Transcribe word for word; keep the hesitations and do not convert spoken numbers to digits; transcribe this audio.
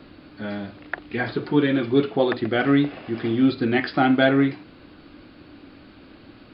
Uh, you have to put in a good quality battery. You can use the Nextime battery.